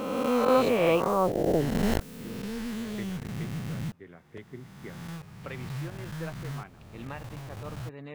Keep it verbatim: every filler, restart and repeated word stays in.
De la fe cristiana. Previsiones de la semana. El martes catorce de enero